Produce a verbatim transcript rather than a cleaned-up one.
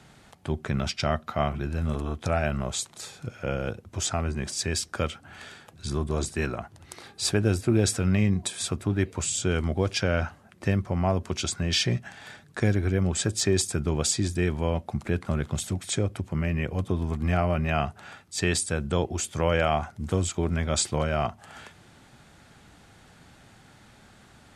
Tukaj nas čaka, glede na dotrajanost eh, posameznih cest, kar zelo dosti dela. Sveda, z druge strani so tudi pos, mogoče tempo malo počasnejši, ker gremo vse ceste do vasi zdaj v kompletno rekonstrukcijo. To pomeni od odvodnjavanja ceste do ustroja, do zgornjega sloja.